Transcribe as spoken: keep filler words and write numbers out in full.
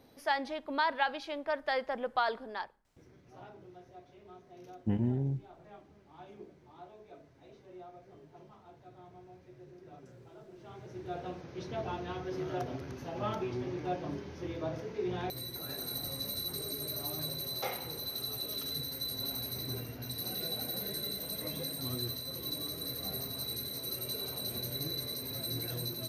సంజయ్ కుమార్, రవిశంకర్ తదితరులు పాల్గొన్నారు.